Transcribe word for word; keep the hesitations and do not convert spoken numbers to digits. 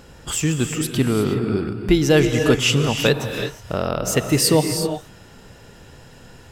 de tout ce qui est le, le, le paysage du coaching en fait, euh, cet essor